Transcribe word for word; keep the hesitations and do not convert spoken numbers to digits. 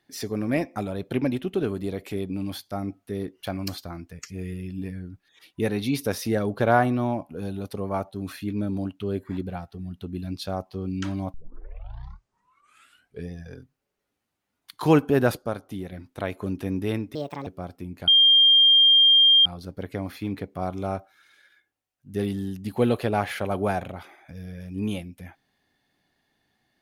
Secondo me, allora, prima di tutto devo dire che nonostante, cioè nonostante eh, il, il regista sia ucraino, eh, l'ho trovato un film molto equilibrato, molto bilanciato, non ho eh, colpe da spartire tra i contendenti e tra le parti in causa, perché è un film che parla del, di quello che lascia la guerra, eh, niente.